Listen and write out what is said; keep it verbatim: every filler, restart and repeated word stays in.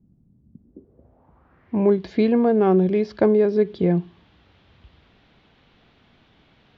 мультфильмы на английском языке